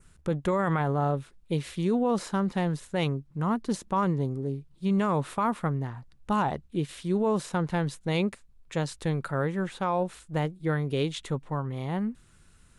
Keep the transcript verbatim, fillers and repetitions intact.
But Dora, my love, if you will sometimes think, not despondingly, you know, far from that, but if you will sometimes think, just to encourage yourself, that you're engaged to a poor man,